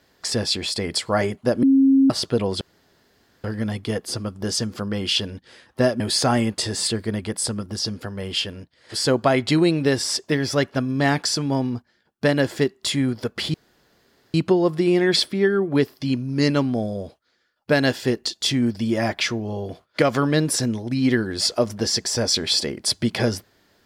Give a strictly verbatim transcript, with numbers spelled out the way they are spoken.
successor states, right? That hospitals are going to get some of this information, that you know, scientists are going to get some of this information. So by doing this, there's like the maximum benefit to the pe- people of the inner sphere with the minimal benefit to the actual governments and leaders of the successor states, because